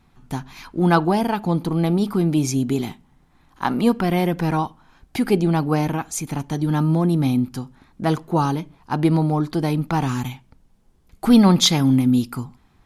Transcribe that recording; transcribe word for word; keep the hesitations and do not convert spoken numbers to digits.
una guerra contro un nemico invisibile. A mio parere, però, più che di una guerra si tratta di un ammonimento dal quale abbiamo molto da imparare. Qui non c'è un nemico,